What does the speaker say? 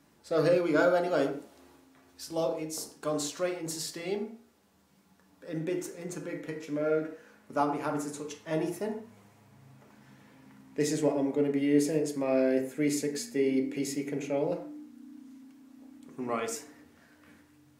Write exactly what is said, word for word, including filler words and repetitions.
So here we go. Anyway, it's low, it's gone straight into Steam, in big, into big picture mode, without me having to touch anything. This is what I'm going to be using. It's my three sixty P C controller. Right.